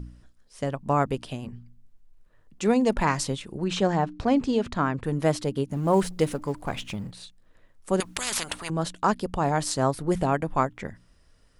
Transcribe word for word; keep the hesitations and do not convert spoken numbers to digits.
said Barbicane. "During the passage, we shall have plenty of time to investigate the most difficult questions. For the present, we must occupy ourselves with our departure.